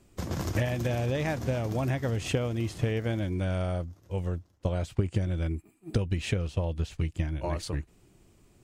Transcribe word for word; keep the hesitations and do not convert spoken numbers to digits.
And uh, they had uh, one heck of a show in East Haven and uh, over the last weekend, and then there'll be shows all this weekend and awesome. next week.